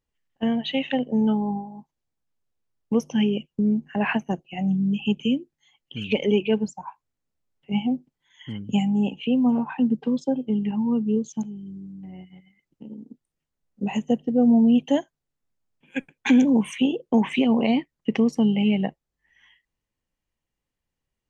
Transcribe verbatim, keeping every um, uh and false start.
انا شايفة انه، بص هي م- على حسب يعني من ناحيتين. مم. الإج- الإجابة صح، فاهم؟ مم. يعني في مراحل بتوصل اللي هو بيوصل، آه، بحسها بتبقى مميتة. وفي وفي أوقات بتوصل اللي هي لأ.